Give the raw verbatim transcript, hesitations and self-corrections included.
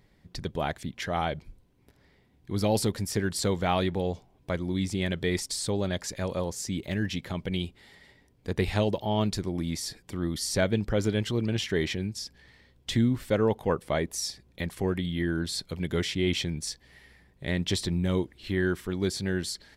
to the Blackfeet tribe. It was also considered so valuable by the Louisiana-based Solanex L L C energy company that they held on to the lease through seven presidential administrations, two federal court fights, and forty years of negotiations. And just a note here for listeners,